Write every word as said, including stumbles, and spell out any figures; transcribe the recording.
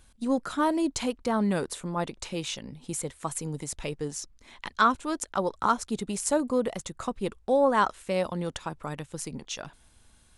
"You will kindly take down notes from my dictation," he said, fussing with his papers, "and afterwards I will ask you to be so good as to copy it all out fair on your typewriter for signature."